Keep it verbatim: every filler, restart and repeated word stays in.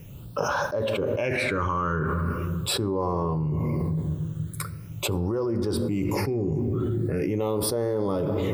extra, extra hard to um to really just be cool. You know what I'm saying? Like,